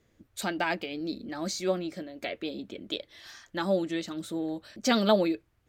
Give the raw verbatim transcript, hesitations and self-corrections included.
传达给你，然后希望你可能改变一点点。然后我就想说，这样让我有